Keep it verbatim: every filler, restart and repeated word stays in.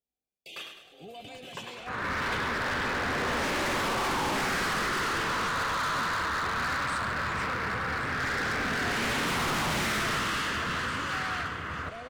هو بين شيئين.